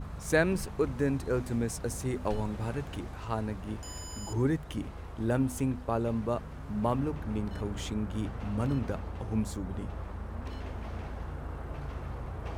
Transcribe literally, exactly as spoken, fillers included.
ꯁꯦꯝꯁ-ꯎꯗ-ꯗꯤꯟ ꯏꯜꯇꯨꯠꯃꯤꯁ ꯑꯁꯤ ꯑꯋꯥꯡ ꯚꯥꯔꯠꯀꯤ ꯍꯥꯟꯅꯒꯤ ꯘꯨꯔꯤꯗꯀꯤ ꯂꯝꯁꯤꯡ ꯄꯥꯜꯂꯝꯕ ꯃꯥꯝꯂꯨꯛ ꯅꯤꯡꯊꯧꯁꯤꯡꯒꯤ ꯃꯅꯨꯡꯗ ꯑꯍꯨꯝꯁꯨꯕꯅꯤ꯫